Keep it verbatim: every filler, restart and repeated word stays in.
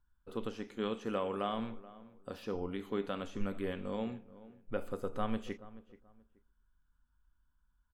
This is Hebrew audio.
הפצצות השקריות של העולם אשר הוליכו את האנשים לגיהנום בהפצתם את שקר